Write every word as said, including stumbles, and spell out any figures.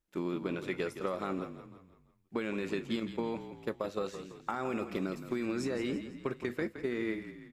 Tú, bueno, seguías trabajando. Bueno, en ese tiempo, ¿qué pasó así? Ah, bueno, que nos fuimos de ahí. ¿Por qué fue que